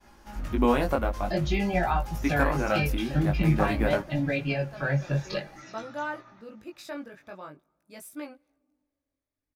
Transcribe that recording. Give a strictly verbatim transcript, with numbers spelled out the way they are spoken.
Di bawahnya terdapat A junior officer stiker garansi escaped from yakni dari confinement garansi and radioed for assistance. Bengal दुर्भिक्षं दृष्टवान् यस्मिन्